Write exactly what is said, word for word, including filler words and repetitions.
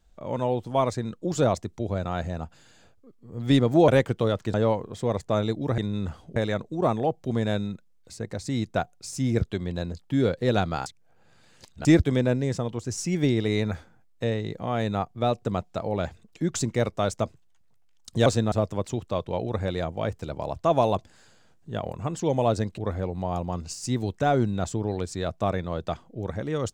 on ollut varsin useasti puheenaiheena. Viime vuonna rekrytoijatkin jo suorastaan, eli urheilijan uran loppuminen sekä siitä siirtyminen työelämään. Siirtyminen niin sanotusti siviiliin ei aina välttämättä ole yksinkertaista, ja siinä saattavat suhtautua urheilijaan vaihtelevalla tavalla. Ja onhan suomalaisen urheilumaailman sivu täynnä surullisia tarinoita urheilijoista,